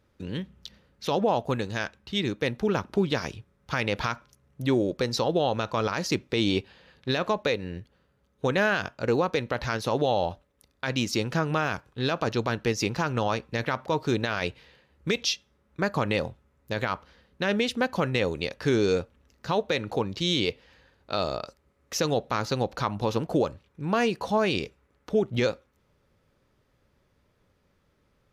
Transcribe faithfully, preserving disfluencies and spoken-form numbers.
สวคนหนึ่งฮะที่ถือเป็นผู้หลักผู้ใหญ่ภายในพรรคอยู่เป็นสวมาก่อนหลายสิบปีแล้วก็เป็นหัวหน้าหรือว่าเป็นประธานสวอดีตเสียงข้างมากแล้วปัจจุบันเป็นเสียงข้างน้อยนะครับก็คือนายมิชแมคคอนเนลนะครับนายมิชแมคคอนเนลเนี่ยคือเขาเป็นคนที่สงบปากสงบคำพอสมควรไม่ค่อยพูดเยอะ